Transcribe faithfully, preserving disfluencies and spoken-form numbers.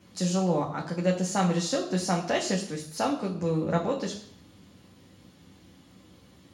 тяжело. А когда ты сам решил, ты сам тащишь, то есть сам как бы работаешь